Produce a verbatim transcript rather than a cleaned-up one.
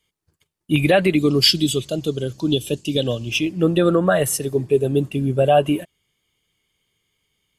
I gradi riconosciuti soltanto per alcuni effetti canonici non devono mai essere completamente equiparati ai